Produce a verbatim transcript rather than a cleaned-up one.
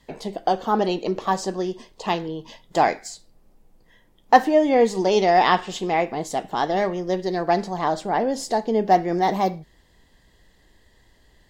to accommodate impossibly tiny darts. A few years later, after she married my stepfather, we lived in a rental house where I was stuck in a bedroom that had